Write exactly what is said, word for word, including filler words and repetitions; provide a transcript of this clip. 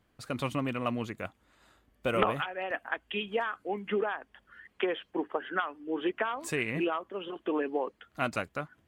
Les cançons no miren la música. Però no, bé. A veure, aquí hi ha un jurat que és professional musical sí. i l'altre és el televot. Exacte.